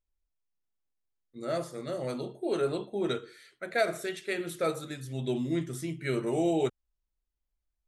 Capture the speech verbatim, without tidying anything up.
Nossa, não, é loucura, é loucura. Mas, cara, você sente que aí nos Estados Unidos mudou muito, assim, piorou?